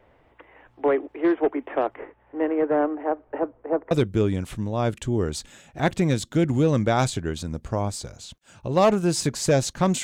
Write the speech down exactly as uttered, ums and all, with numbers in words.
Boy, here's what we took. Many of them have, have, have... Another billion from live tours, acting as goodwill ambassadors in the process. A lot of this success comes